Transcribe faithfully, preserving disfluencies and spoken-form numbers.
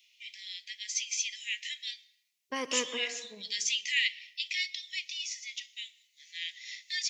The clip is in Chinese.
那个信息的话，他们对对对，父母的心态应该都会第一时间就帮我们啊。那其